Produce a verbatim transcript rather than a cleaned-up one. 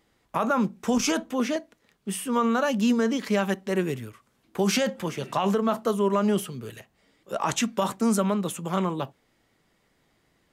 Adam poşet poşet Müslümanlara giymediği kıyafetleri veriyor. Poşet poşet kaldırmakta zorlanıyorsun böyle. Açıp baktığın zaman da subhanallah.